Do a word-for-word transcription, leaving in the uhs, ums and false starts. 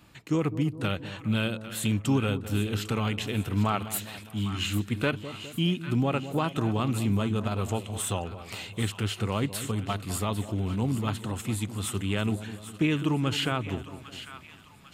que orbita na cintura de asteroides entre Marte e Júpiter e demora quatro anos e meio a dar a volta ao Sol. Este asteroide foi batizado com o nome do astrofísico açoriano Pedro Machado.